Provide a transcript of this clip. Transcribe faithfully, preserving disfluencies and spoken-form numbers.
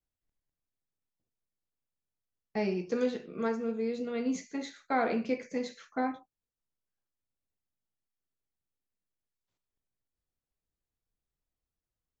Aí, então, mas mais uma vez, não é nisso que tens que focar. Em que é que tens que focar?